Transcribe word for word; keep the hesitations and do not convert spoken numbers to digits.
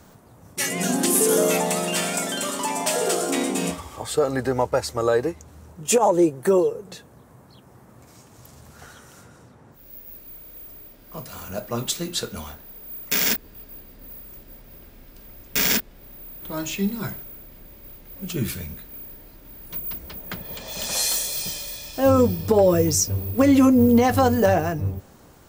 I'll certainly do my best, my lady. Jolly good. I don't know how that bloke sleeps at night. Don't she know? What do you think? Oh, boys, will you never learn?